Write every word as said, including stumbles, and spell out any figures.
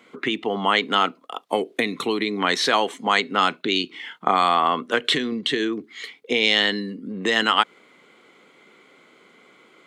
People might not, including myself, might not be uh, attuned to. And then I